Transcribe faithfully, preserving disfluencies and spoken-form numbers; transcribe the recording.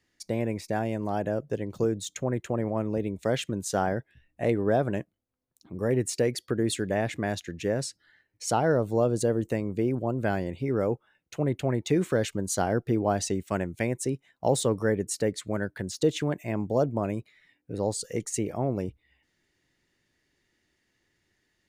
standing stallion lineup that includes twenty twenty-one leading freshman sire A. Revenant, graded stakes producer Dash Master Jess, sire of Love Is Everything V, One Valiant Hero, twenty twenty-two freshman sire P Y C Fun and Fancy, also graded stakes winner Constituent, and Blood Money, who's also I C S I only.